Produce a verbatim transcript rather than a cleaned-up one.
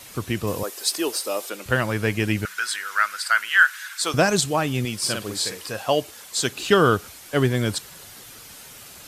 for people that like to steal stuff, and apparently they get even busier around this time of year. So that is why you need SimpliSafe, to help secure everything that's